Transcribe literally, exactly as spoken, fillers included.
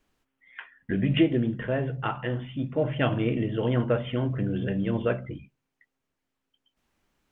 Le budget deux mille treize a ainsi confirmé les orientations que nous avions actées.